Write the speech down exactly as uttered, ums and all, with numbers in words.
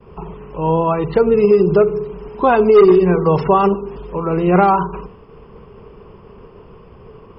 oo ay ka mid yihiin dad ku hamiyay inay dhoofaan oo dhalinyaro ah